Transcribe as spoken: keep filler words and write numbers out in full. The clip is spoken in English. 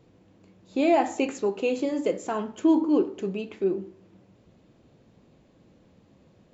here are six vocations that sound too good to be true